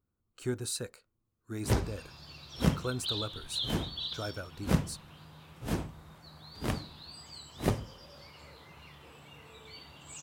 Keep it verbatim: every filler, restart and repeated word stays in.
Cure the sick, raise the dead, cleanse the lepers, drive out demons.